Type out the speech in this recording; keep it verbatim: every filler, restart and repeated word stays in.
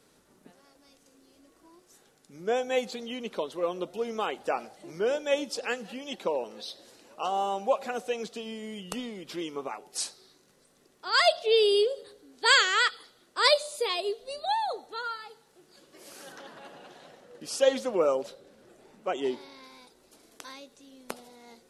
Mermaids and unicorns. We're on the blue mic, Dan. Mermaids and unicorns. Um, what kind of things do you dream about? I dream that I save the world. Bye. He saves the world. What about you? Uh, I do uh,